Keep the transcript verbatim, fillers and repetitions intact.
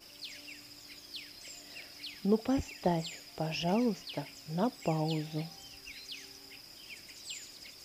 Ну поставь, пожалуйста, на паузу.